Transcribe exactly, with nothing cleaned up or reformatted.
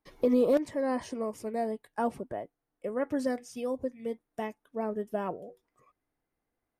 In the International Phonetic Alphabet, it represents the open mid-back rounded vowel.